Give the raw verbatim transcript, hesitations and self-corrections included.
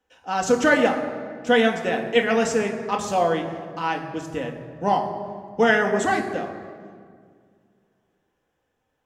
Uh, so Trae Young. Trae Young's dead. If you're listening, I'm sorry. I was dead wrong. Where was right, though?